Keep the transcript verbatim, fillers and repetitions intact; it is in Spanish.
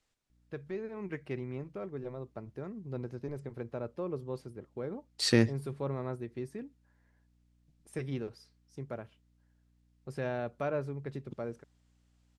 Te pide un requerimiento, algo llamado Panteón, donde te tienes que enfrentar a todos los bosses del juego Sí. en su forma más difícil, seguidos, sin parar. O sea, paras un cachito para descansar